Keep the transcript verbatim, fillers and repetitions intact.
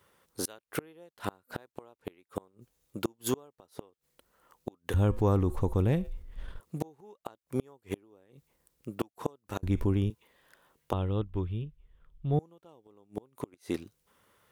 যাত্ৰীৰে ঠাহ খাই পৰা ফেৰীখন ডুব যোৱাৰ পাছত উদ্ধাৰ পোৱা লোকসকলে বহু আত্মীয়ক হেৰুৱাই দুখত ভাগি পৰি পাৰত বহি মৌনতা অৱলম্বন কৰিছিল।